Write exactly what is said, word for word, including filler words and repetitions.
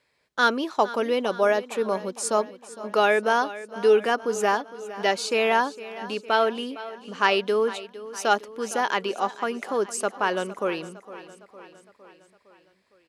আমি সকলোৱে নৱৰাত্ৰি মহোৎসৱ, গৰবা, দুৰ্গা পূজা, দশেৰা, দীপাৱলী, ভাইদুজ, ষঠ পূজা আদি অসংখ্য উৎসৱ পালন কৰিম।